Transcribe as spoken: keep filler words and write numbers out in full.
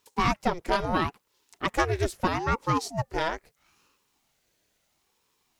packed, I'm kind of like, I kind of just find my place in the pack.